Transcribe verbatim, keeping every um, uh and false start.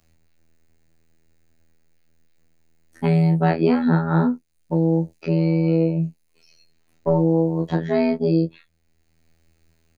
À vậy á hả? Ok. Ồ, thật ra thì